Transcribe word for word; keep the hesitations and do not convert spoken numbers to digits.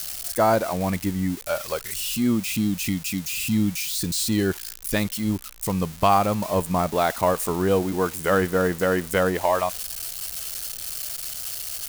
guide, I want to give you uh, like a huge, huge, huge, huge, huge, sincere thank you from the bottom of my black heart. For real, we worked very, very, very, very hard on